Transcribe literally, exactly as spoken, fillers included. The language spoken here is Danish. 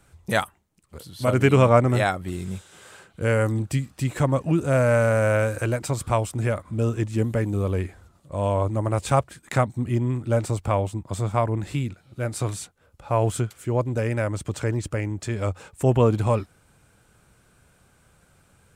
Ja. Så var det det, du havde regnet med? Ja, vi er enige. Øhm, de, de kommer ud af, af landsholdspausen her med et hjemmebane-nederlag. Og når man har tabt kampen inden landsholdspausen, og så har du en hel landsholdspause, fjorten dage nærmest på træningsbanen til at forberede dit hold,